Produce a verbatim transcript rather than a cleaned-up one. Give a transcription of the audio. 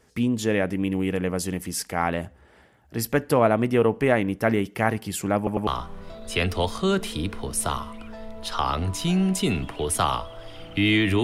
spingere a diminuire l'evasione fiscale. Rispetto alla media europea, in Italia i carichi sul lavoro